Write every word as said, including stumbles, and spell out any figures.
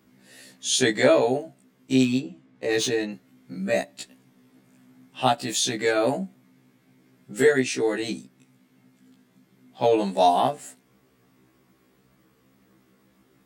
Sego, E as in met. Hativ sego, very short E. Holam vav.